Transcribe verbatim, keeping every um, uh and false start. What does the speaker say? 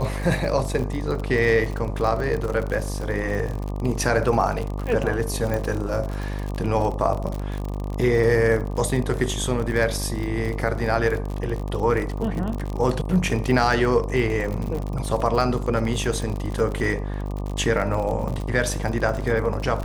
ho sentito che il conclave dovrebbe essere iniziare domani, esatto, per l'elezione del, del nuovo Papa. E ho sentito che ci sono diversi cardinali elettori, tipo uh-huh. più, più, oltre un centinaio, e non so, parlando con amici ho sentito che c'erano diversi candidati che avevano già